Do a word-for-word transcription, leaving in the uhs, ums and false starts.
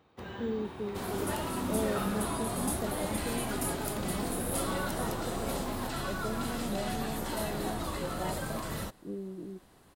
Sí, sí, sí. Eh, muchísimas personas tienen razón en eso. Eh, fíjate que esta es una manera muy bonita de expresarse y,